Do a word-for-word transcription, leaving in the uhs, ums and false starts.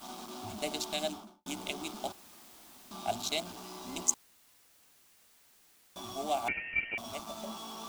محتاج اشتغل كتير قوي علشان نفسي هو